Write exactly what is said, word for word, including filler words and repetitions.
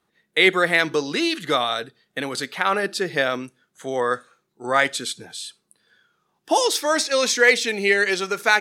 Abraham believed God, and it was accounted to him for righteousness. Paul's first illustration here is of the fact